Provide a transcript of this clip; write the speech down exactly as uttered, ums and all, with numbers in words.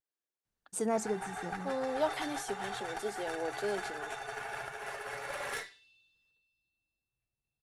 现在这个季节吗？嗯，要看你喜欢什么季节，我真的只能